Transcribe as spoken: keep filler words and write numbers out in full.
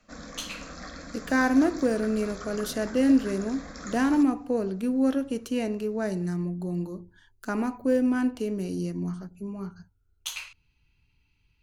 I kare me kwero nilo pa lucaden remo dano mapol giwoto ki tyengi wa i Namugongo ka ma kwe man time iye mwaka ki mwaka.